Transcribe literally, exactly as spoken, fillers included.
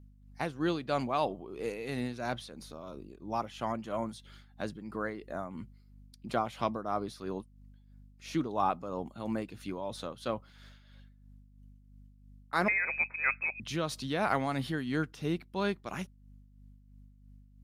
has really done well in his absence. Uh, a lot of Sean Jones has been great. Um, Josh Hubbard obviously will shoot a lot, but he'll, he'll make a few also. So I don't just yet. I want to hear your take, Blake, but I